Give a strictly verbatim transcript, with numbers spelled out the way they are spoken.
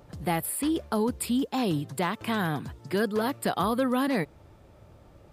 That's C O T A dot com. Good luck to all the runners.